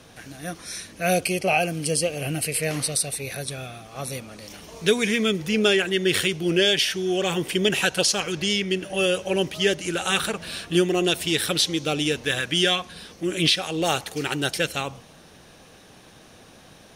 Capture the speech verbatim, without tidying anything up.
هنايا كيطلع علم الجزائر هنا في فرنسا صافي حاجه عظيمه لنا. ذوي الهمم ديما يعني ما يخيبوناش وراهم في منحى تصاعدي من اولمبياد الى اخر. اليوم رانا في خمس ميداليات ذهبيه وان شاء الله تكون عندنا ثلاثه